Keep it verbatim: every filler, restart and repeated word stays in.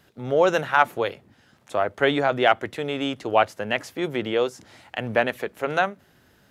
more than halfway. So I pray you have the opportunity to watch the next few videos and benefit from them.